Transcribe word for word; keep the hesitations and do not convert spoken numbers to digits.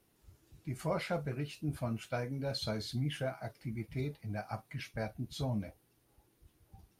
Die Forscher berichten von steigender seismischer Aktivität in der abgesperrten Zone.